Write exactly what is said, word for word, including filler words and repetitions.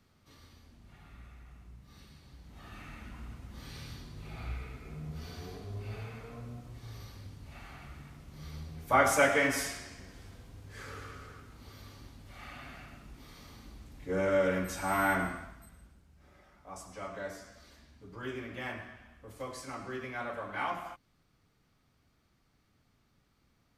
Five seconds. Good, in time. Awesome job, guys. The breathing again. We're focusing on breathing out of our mouth.